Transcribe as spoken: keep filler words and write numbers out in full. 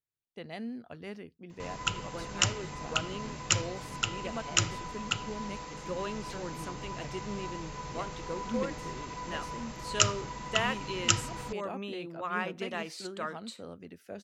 den anden og Lette ville være i When I was running full speed Det måtte man ahead, selvfølgelig kunne nægte. going towards something I didn't even want to go towards. No. Så So that i is mit for me, oplæg, og vi why havde did begge I slået i start håndflader ved det første